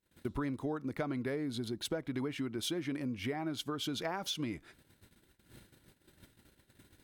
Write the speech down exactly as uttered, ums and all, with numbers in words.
The Supreme Court in the coming days is expected to issue a decision in Janus versus AFSCME.